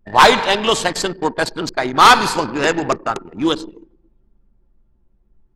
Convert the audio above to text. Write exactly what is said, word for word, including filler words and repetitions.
White Anglo Saxon Protestants का इमाम इस वक्त जो है वो बरतानिया यूएस में।